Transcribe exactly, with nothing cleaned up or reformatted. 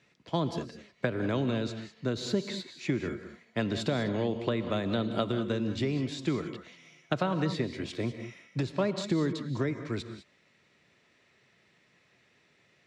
Haunted, better known as The Six Shooter, and the starring role played by none other than James Stewart. I found this interesting. Despite Stewart's great presence,